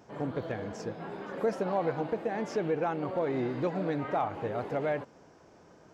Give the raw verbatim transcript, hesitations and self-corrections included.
competenze. Queste nuove competenze verranno poi documentate attraverso